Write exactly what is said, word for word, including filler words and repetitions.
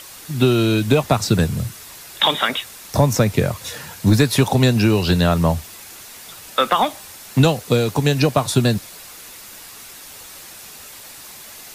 de, d'heures par semaine? trente-cinq. trente-cinq heures. Vous êtes sur combien de jours généralement? euh, Par an? Non, euh, combien de jours par semaine?